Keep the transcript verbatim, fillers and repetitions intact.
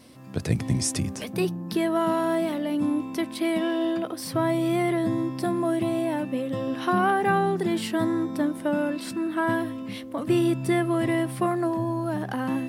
Betenkningstid. Vet ikke hva jeg lengter til, og sveier rundt om hvor jeg vil. Har aldri skjønt den følelsen her, må vite hvorfor noe er.